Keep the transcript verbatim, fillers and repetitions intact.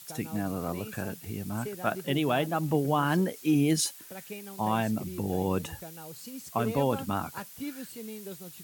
think now that I look at it here, Mark. But anyway, number one is I'm bored. I'm bored, Mark.